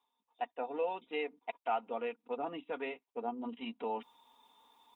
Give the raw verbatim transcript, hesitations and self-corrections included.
একটা হলো যে একটা দলের প্রধান হিসাবে প্রধানমন্ত্রী তো